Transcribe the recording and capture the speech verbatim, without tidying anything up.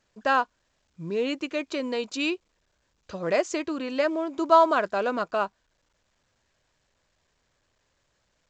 आतां मेळ्ळी तिकेट चेन्नयची? थोडेच सीट उरिल्ले म्हूण दुबाव मारतालो म्हाका.